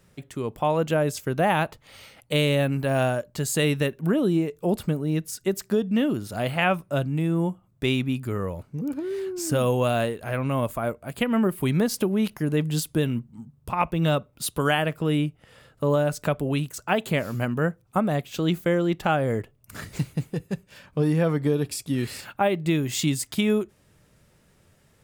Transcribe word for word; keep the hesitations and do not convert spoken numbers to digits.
I'd like to apologize for that and uh, to say that really, ultimately, it's it's good news. I have a new baby girl. Woohoo. So uh, I don't know if I I can't remember if we missed a week or they've just been popping up sporadically the last couple weeks. I can't remember. I'm actually fairly tired. Well, you have a good excuse. I do. She's cute.